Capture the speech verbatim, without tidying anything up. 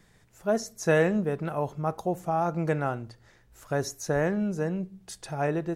Fresszellen werden auch Makrophagen genannt. Fresszellen sind Teile des